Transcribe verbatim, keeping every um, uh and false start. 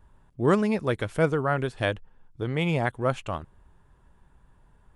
Whirling it like a feather round his head, the maniac rushed on.